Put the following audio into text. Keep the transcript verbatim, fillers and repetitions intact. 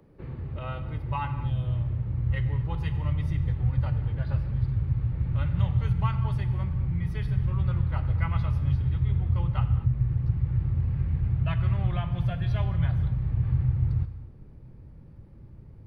Câți bani poți economisi pe comunitate, cred că așa se numește. Nu, câți bani poți să economisești într-o lună lucrată, cam așa se numește videoclipul, căutat. Dacă nu l-am postat deja, urmează.